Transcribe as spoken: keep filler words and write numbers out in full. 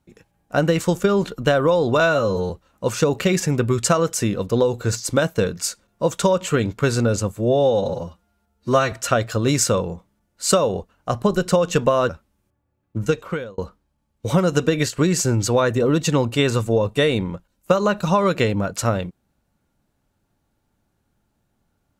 and they fulfilled their role well of showcasing the brutality of the Locusts' methods of torturing prisoners of war, like Tychaliso. So, I'll put the torture bar. The Krill. One of the biggest reasons why the original Gears of War game felt like a horror game at times.